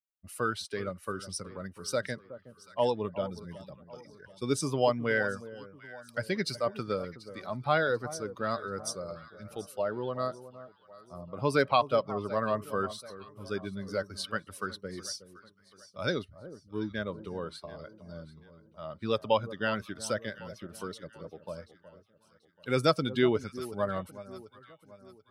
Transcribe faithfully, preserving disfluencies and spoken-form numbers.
first stayed on first instead of running for second, all it would have done is made the double play easier. So this is the one where I think it's just up to the to the umpire if it's a ground or it's a infield fly rule or not. Um, but Jose popped up. There was a runner on first. Jose didn't exactly sprint to first base. I think it was Rugnano Dor saw it, and then uh, he let the ball hit the ground. He threw to second, and then threw to first, got the double play. It has nothing to do with it. The runner on.